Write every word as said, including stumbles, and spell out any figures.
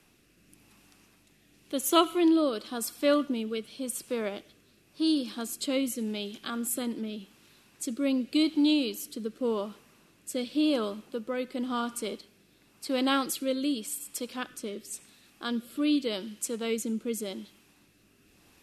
The sovereign Lord has filled me with his Spirit. He has chosen me and sent me to bring good news to the poor, to heal the brokenhearted, to announce release to captives and freedom to those in prison,